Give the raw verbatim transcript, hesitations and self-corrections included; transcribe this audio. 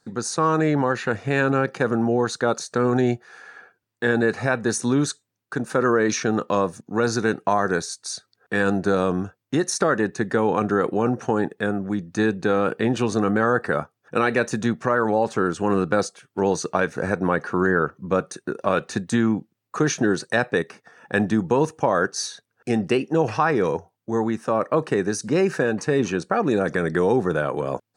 Bassani, Marcia Hanna, Kevin Moore, Scott Stoney, and it had this loose confederation of resident artists. And um, it started to go under at one point, and we did uh, Angels in America. And I got to do Prior Walters, one of the best roles I've had in my career. But uh, to do Kushner's Epic and do both parts in Dayton, Ohio, where we thought, okay, this gay Fantasia is probably not going to go over that well.